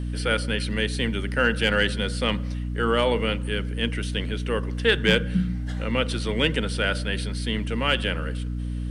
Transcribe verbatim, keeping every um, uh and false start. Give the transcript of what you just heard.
Assassination may seem to the current generation as some irrelevant, if interesting, historical tidbit, uh, much as the Lincoln assassination seemed to my generation.